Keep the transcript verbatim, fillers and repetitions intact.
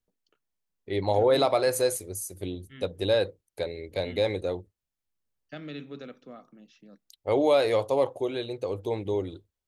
إيه، ما هو يلعب كمل. عليه اساسي بس في مم. التبديلات كان كان مم. جامد قوي. كمل البودلة بتوعك، ماشي يلا. هو يعتبر كل اللي انت قلتهم دول